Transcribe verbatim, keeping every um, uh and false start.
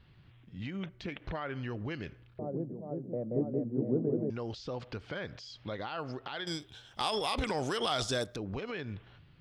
You take pride in your women. No self-defense. Like I, I didn't. I, I didn't realize that the women